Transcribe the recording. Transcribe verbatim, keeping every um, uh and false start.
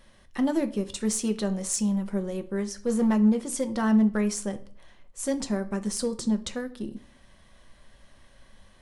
Another gift received on the scene of her labors was a magnificent diamond bracelet sent her by the Sultan of Turkey.